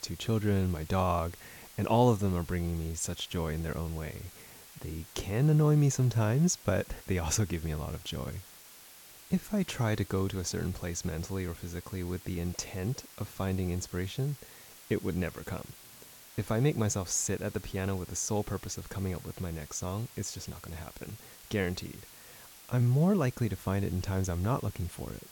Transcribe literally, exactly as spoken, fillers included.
two children, my dog, and all of them are bringing me such joy in their own way. They can annoy me sometimes, but they also give me a lot of joy. If I try to go to a certain place mentally or physically with the intent of finding inspiration, it would never come. If I make myself sit at the piano with the sole purpose of coming up with my next song, it's just not going to happen. Guaranteed. I'm more likely to find it in times I'm not looking for it,